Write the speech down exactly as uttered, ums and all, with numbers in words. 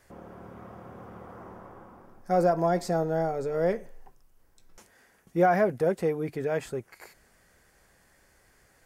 How's that mic sound now? Is that right? Yeah, I have duct tape we could actually